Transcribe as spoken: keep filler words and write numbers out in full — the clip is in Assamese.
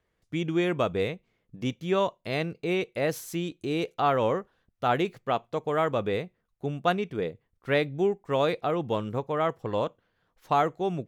স্পীডৱেৰ বাবে দ্বিতীয় এন এ এছ চি এ আৰৰ তাৰিখ প্ৰাপ্ত কৰাৰ বাবে কোম্পানীটোৱে ট্ৰেকবোৰ ক্ৰয় আৰু বন্ধ কৰাৰ ফলত ফাৰ্কো